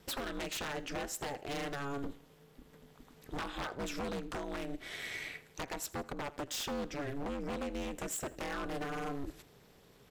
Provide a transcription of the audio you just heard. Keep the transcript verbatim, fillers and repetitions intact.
just want to make sure I address that. And um, my heart was really going, like I spoke about the children. We really need to sit down and um,